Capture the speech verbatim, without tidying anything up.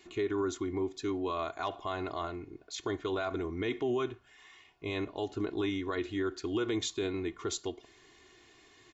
Caterers, we moved to uh, Alpine on Springfield Avenue in Maplewood, and ultimately right here to Livingston, the Crystal